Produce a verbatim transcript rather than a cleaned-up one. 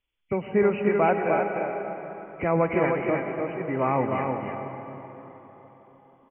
तो फिर उसके बाद क्या हुआ कि विवाह हुआ।